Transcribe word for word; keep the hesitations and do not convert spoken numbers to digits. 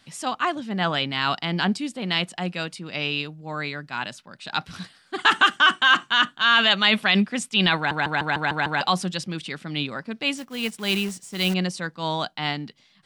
So I live in L A now, and on Tuesday nights, I go to a warrior goddess workshop that my friend Christina ra- ra- ra- ra- ra- ra- also just moved here from New York. But basically, it's ladies sitting in a circle and